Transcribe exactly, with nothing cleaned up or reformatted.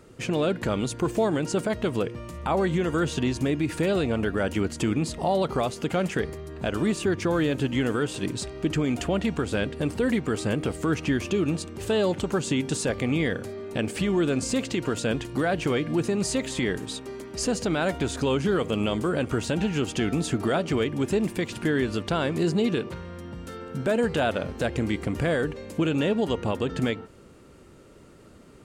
outcomes performance effectively. Our universities may be failing undergraduate students all across the country. At research-oriented universities, between twenty percent and thirty percent of first-year students fail to proceed to second year, and fewer than sixty percent graduate within six years. Systematic disclosure of the number and percentage of students who graduate within fixed periods of time is needed. Better data that can be compared would enable the public to make